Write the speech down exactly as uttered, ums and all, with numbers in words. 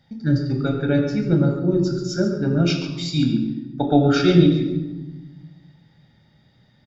кооперативы находятся в центре наших усилий по повышению